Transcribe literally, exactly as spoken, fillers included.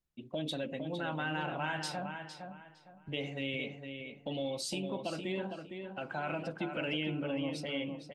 Y concha, le tengo una mala racha desde como cinco partidos. A cada rato estoy perdiendo, no sé.